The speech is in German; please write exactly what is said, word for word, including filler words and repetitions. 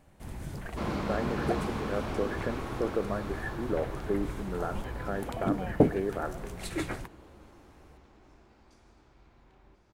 Seine Schwester gehört zur Schemster-Gemeinde Schülachsee im Landkreis Berner Spreewald.